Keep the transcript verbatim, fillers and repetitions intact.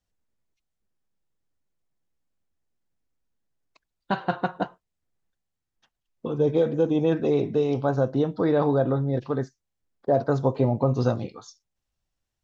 O sea que ahorita tienes de, de pasatiempo ir a jugar los miércoles cartas Pokémon con tus amigos.